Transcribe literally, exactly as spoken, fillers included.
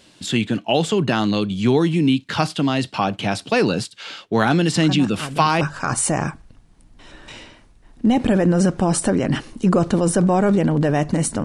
So you can also download your unique customized podcast playlist where I'm going to send you the five... Nepravedno zapostavljena i gotovo zaboravljena u devetnaestom